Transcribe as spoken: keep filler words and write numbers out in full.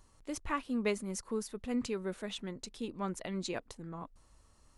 This packing business calls for plenty of refreshment to keep one's energy up to the mark.